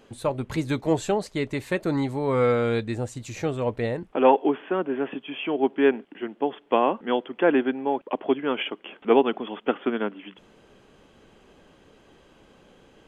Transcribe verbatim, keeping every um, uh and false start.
Une sorte de prise de conscience qui a été faite au niveau euh, des institutions européennes? Alors, au sein des institutions européennes, je ne pense pas, mais en tout cas, l'événement a produit un choc. D'abord dans les consciences personnelles individuelles.